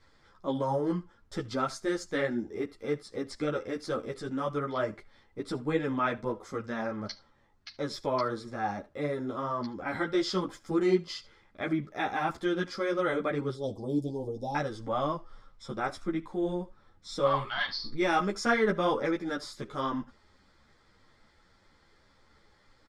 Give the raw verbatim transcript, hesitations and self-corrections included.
alone to justice, then it it's it's gonna it's a it's another like it's a win in my book for them as far as that. And um, I heard they showed footage every after the trailer. Everybody was like raving over that as well, so that's pretty cool. So oh, nice. Yeah, I'm excited about everything that's to come.